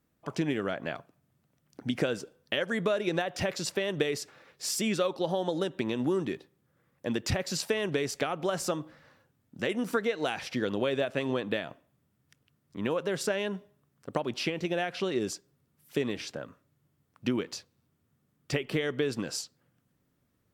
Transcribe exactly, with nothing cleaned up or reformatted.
opportunity right now because everybody in that Texas fan base sees Oklahoma limping and wounded. And the Texas fan base, God bless them, they didn't forget last year and the way that thing went down. You know what they're saying? They're probably chanting it actually is, finish them. Do it. Take care of business.